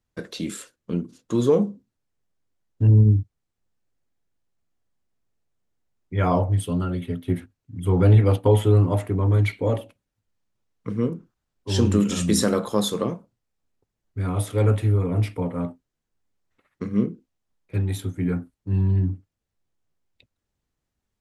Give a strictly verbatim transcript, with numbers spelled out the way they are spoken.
aktiv. Und du so? Hm, ja, auch nicht sonderlich aktiv. So, wenn ich was poste, dann oft über meinen Sport. Mhm. Stimmt, du, Und du spielst ja ähm, Lacrosse, oder? ja, ist relative Randsportart. Mhm. Kennen nicht so viele. Hm,